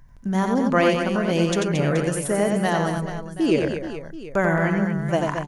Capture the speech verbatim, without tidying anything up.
Madeline Bray come of age ordinary, the said Madeline, here, burn that.